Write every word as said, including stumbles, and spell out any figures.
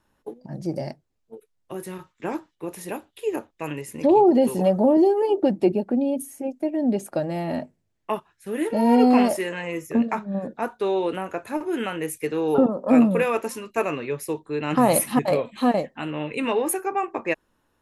感じで。あ、じゃあ、ラッ、私、ラッキーだったんですね、きっと。そうですね。ゴールデンウィークって逆に空いてるんですかね。あ、それえもあるかもしえ、れないですよね。あ、うん、うん、あと、なんか多分なんですけど、あの、こうん。れは私のただの予測なんではい、はい、すけど、はい。あの、今、大阪万博